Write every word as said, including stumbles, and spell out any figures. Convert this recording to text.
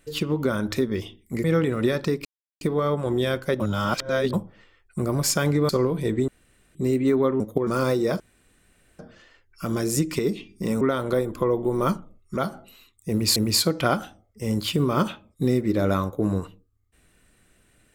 Kibuga Ntebe ng'emmiro lino lyateekebwawo mu myaka munaana nga musangibwa ensolo n'ebyewaluko maaya amazike enkula nga empologoma emisota enkima n'ebirala nkumu.